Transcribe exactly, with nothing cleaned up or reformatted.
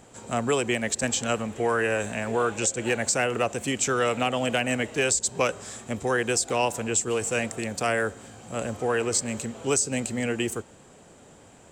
um, really be an extension of Emporia, and we're just again excited about the future of not only Dynamic Discs but Emporia Disc Golf, and just really thank the entire uh, Emporia listening com- listening community for